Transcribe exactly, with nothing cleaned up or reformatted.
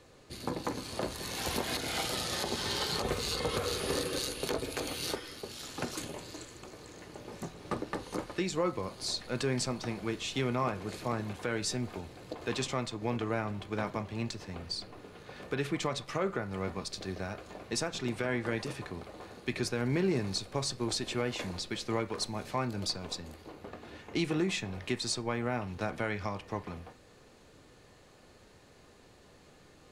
These robots are doing something which you and I would find very simple. They're just trying to wander around without bumping into things. But if we try to program the robots to do that, it's actually very, very difficult, because there are millions of possible situations which the robots might find themselves in. Evolution gives us a way around that very hard problem.